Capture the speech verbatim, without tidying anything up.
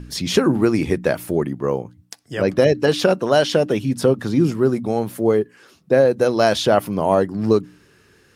he should have really hit that forty, bro. Yep. Like that that shot, the last shot that he took, because he was really going for it. That that last shot from the arc looked